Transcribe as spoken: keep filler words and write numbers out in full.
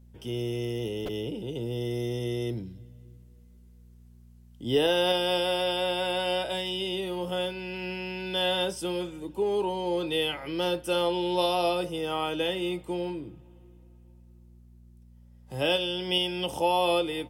يا أيها الناس اذكروا نعمة الله عليكم هل من خالق